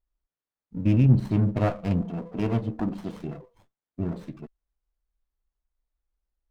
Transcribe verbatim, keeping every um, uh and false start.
Vivim sempre entre preves i concessions, i la situació